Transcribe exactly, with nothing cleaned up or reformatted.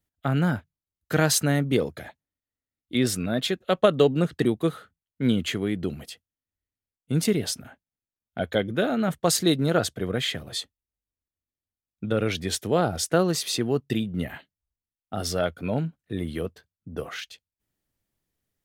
Она — красная белка. И значит, о подобных трюках нечего и думать. Интересно, а когда она в последний раз превращалась? До Рождества осталось всего три дня, а за окном льет дождь.